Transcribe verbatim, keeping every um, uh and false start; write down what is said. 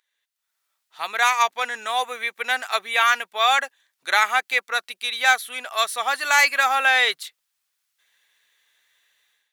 हमरा अपन नव विपणन अभियान पर ग्राहक के प्रतिक्रिया सुनि असहज लागि रहल अछि।